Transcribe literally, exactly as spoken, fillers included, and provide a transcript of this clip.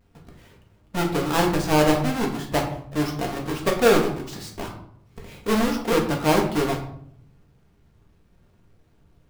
Nyt on aika saada hyödystä kustannetusta koulutuksesta. En usko, että kaikki ovat